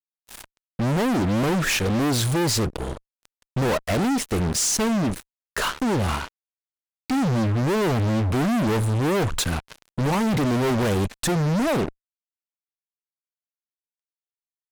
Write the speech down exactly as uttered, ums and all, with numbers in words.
No motion is visible, nor anything save colour. In warm blue of water, widening away to melt